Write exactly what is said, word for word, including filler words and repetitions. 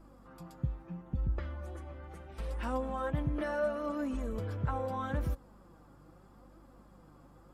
I wanna know you, I wanna